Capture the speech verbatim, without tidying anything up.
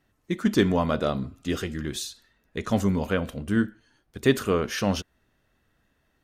Écoutez-moi, madame, dit Régulus, et quand vous m'aurez entendu, peut-être changer